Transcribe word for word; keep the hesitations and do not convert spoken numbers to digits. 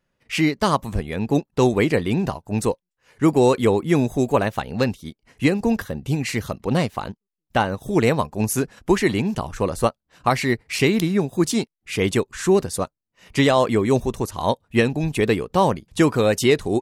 是大部分员工都围着领导工作。如果有用户过来反映问题，员工肯定是很不耐烦。但互联网公司不是领导说了算，而是谁离用户近，谁就说的算。只要有用户吐槽，员工觉得有道理，就可截图